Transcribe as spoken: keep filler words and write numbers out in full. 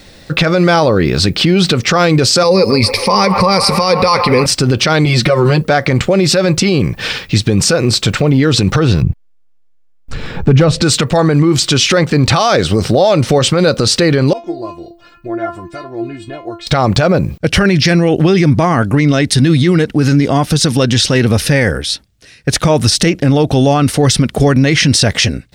Kevin Mallory is accused of trying to sell at least five classified documents to the Chinese government back in twenty seventeen. He's been sentenced to twenty years in prison. The Justice Department moves to strengthen ties with law enforcement at the state and local level. More now from Federal News Network's Tom Temin. Attorney General William Barr greenlights a new unit within the Office of Legislative Affairs. It's called the State and Local Law Enforcement Coordination Section.